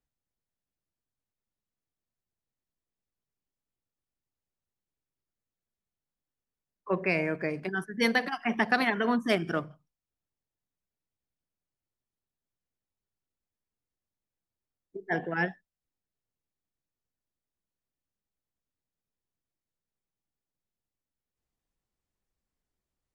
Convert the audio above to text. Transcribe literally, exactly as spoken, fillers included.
Ok, ok, que no se sienta que estás caminando en un centro. Sí, tal cual.